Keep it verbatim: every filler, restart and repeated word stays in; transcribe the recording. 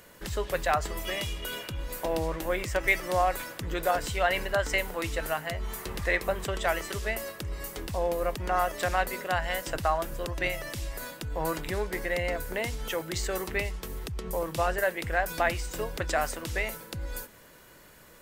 सौ पचास रुपये। और वही सफ़ेद वाट जो दासिवानी में था सेम वही चल रहा है तिरपन सौ चालीस रुपये। और अपना चना बिक रहा है सत्तावन सौ रुपये। और गेहूँ बिक रहे हैं अपने चौबीस सौ रुपये। और बाजरा बिक रहा है बाईस सौ पचास रुपये।